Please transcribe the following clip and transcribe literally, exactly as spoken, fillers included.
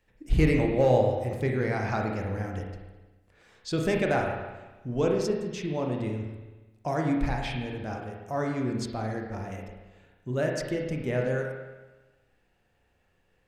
hitting a wall and figuring out how to get around it. So think about it. What is it that you want to do? Are you passionate about it? Are you inspired by it? Let's get together